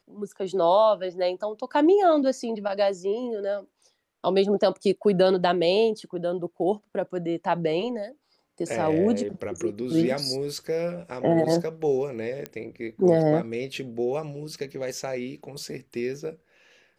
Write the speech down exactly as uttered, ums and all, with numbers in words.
músicas novas, né? Então tô caminhando assim devagarzinho, né? Ao mesmo tempo que cuidando da mente, cuidando do corpo para poder estar bem, né? Ter saúde. É, para produzir a música, a é. música boa, né? Tem que com é. a mente boa, a música que vai sair com certeza